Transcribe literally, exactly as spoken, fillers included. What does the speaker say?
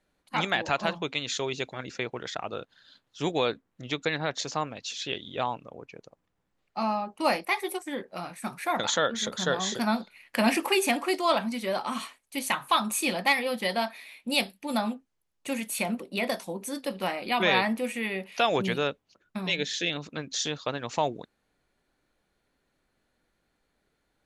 你买它，它会给你收一些管理费或者啥的。如果你就跟着它的持仓买，其实也一样的，我觉得。呃，对，但是就是呃省事儿吧，省事儿，就是可省事儿是。能可能可能是亏钱亏多了，然后就觉得啊就想放弃了，但是又觉得你也不能就是钱不也得投资，对不对？要不对，然就是你但我觉得那个嗯。适应那适合那种放五